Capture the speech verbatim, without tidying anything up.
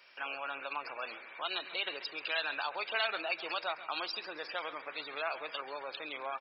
nan wurin zaman ka bane wannan ɗaya daga cikin kirarin da akwai kirarin da ake mata amma shi kan gaskiya ba zan faɗi shi ba akwai tsarguwa ba sani ba